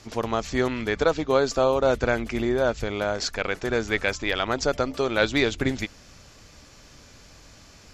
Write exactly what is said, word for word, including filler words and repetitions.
Información de tráfico a esta hora, tranquilidad en las carreteras de Castilla-La Mancha, tanto en las vías principales